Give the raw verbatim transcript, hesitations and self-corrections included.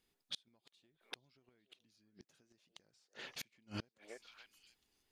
Ce mortier, dangereux à utiliser mais très efficace, fut une réponse.